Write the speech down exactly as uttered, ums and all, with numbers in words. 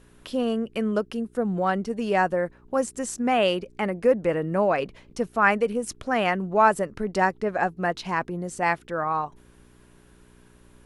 King, in looking from one to the other, was dismayed and a good bit annoyed to find that his plan wasn't productive of much happiness after all.